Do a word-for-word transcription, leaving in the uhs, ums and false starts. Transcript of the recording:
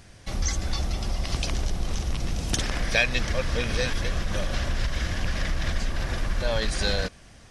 Standing on possession? No. No, it's uh